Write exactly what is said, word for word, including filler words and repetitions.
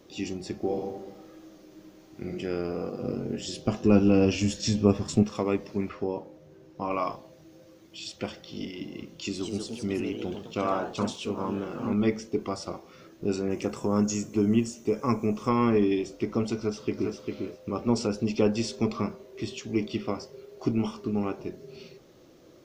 je ne sais quoi. Donc euh, j'espère que la, la justice va faire son travail pour une fois. Voilà. J'espère qu'ils qu'ils auront ce qu'ils méritent. En tout cas, quinze sur un, un mec, c'était pas ça. Dans les années quatre-vingt-dix deux mille, c'était un contre un et c'était comme ça que ça se réglait. Maintenant, ça se nique à dix contre un. Qu'est-ce que tu voulais qu'il fasse? Coup de marteau dans la tête.